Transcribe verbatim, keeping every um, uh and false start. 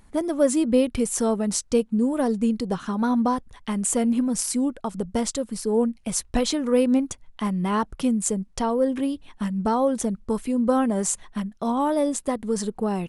Then the Wazir bade his servants take Nur al-Din to the hammam bath and send him a suit of the best of his own, a special raiment, and napkins and towelry and bowls and perfume burners and all else that was required.